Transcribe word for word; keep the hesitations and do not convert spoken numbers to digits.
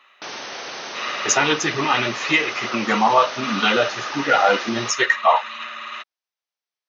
Es handelt sich um einen viereckigen, gemauerten und relativ gut erhaltenen Zweckbau.